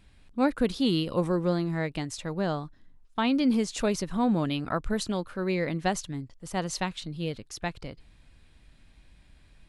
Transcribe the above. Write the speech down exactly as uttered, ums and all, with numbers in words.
Nor could he, overruling her against her will, find in his choice of homeowning or personal career investment the satisfaction he had expected.